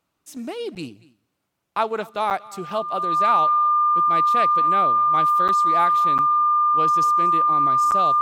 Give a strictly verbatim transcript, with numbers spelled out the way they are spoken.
Maybe. I would have thought to help others out with my check, but no, my first reaction was to spend it on myself.